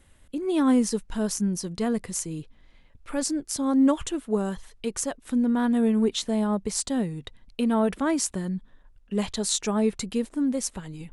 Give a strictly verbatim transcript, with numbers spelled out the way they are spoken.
In the eyes of persons of delicacy, presents are not of worth except from the manner in which they are bestowed. In our advice, then, let us strive to give them this value.